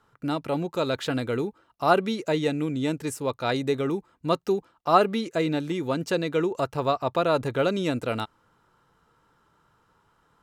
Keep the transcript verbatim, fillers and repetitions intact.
ನ ಪ್ರಮುಖ ಲಕ್ಷಣಗಳು ಆರ್ಬಿಐಯನ್ನು ನಿಯಂತ್ರಿಸುವ ಕಾಯಿದೆಗಳು ಮತ್ತು ಆರ್ಬಿಐನಲ್ಲಿ ವಂಚನೆಗಳು ಅಥವಾ ಅಪರಾಧಗಳ ನಿಯಂತ್ರಣ.